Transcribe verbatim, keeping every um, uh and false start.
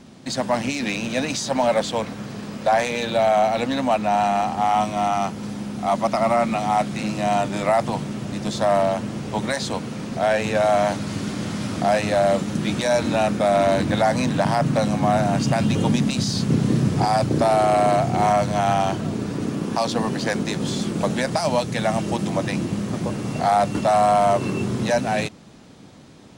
Isa pang hearing, yan isa sa mga rason. Dahil uh, alam niyo naman na ang uh, uh, patakaran ng ating uh, liderato dito sa Kongreso ay uh, ay uh, bigyan at uh, galangin lahat ng mga standing committees at uh, ang uh, House of Representatives. Pag pinatawag, kailangan po dumating. At uh, yan ay